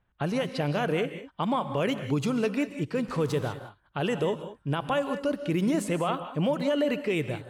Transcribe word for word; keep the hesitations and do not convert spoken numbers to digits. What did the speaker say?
ᱟᱞᱮᱭᱟᱜ ᱪᱟᱸᱜᱟ ᱨᱮ ᱟᱢᱟᱜ ᱵᱟᱹᱲᱤᱡ ᱵᱩᱡᱩᱱ ᱞᱟᱹᱜᱤᱫ ᱤᱠᱟᱹᱧ ᱠᱷᱚᱡ ᱮᱫᱟ। ᱟᱞᱮ ᱫᱚ ᱱᱟᱯᱟᱭ ᱩᱛᱟᱹᱨ ᱠᱤᱨᱤᱧᱤᱭᱟᱹ ᱥᱮᱵᱟ ᱮᱢᱚᱜ ᱨᱮᱭᱟᱜ ᱞᱮ ᱨᱤᱠᱟᱹᱭᱮᱫᱟ।